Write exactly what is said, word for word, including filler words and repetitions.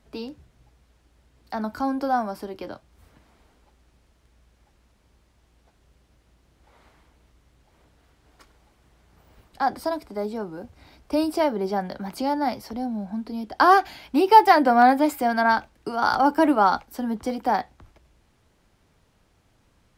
っていい？あのカウントダウンはするけど。あ、出さなくて大丈夫？天一ライブレジャンド。間違いない。それはもう本当にやりたい。あ、リカちゃんとまなざしさよなら。うわ、わかるわ。それめっちゃやりたい。